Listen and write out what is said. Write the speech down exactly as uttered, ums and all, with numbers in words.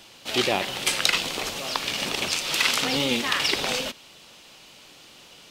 Tidak. Ini